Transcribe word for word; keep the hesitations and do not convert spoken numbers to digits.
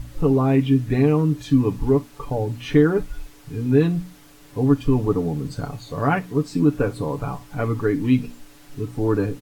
Elijah down to a brook called Cherith, and then over to a widow woman's house. All right, let's see what that's all about. Have a great week. Look forward to